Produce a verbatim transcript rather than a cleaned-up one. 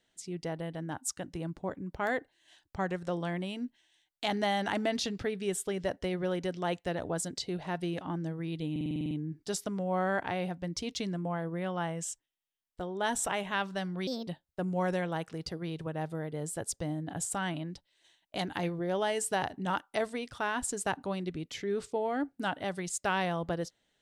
You did it, and that's the important part, part of the learning. And then I mentioned previously that they really did like that it wasn't too heavy on the reading. Just the more I have been teaching, the more I realize the less I have them read, the more they're likely to read whatever it is that's been assigned. And I realize that not every class is that going to be true for, not every style, but it's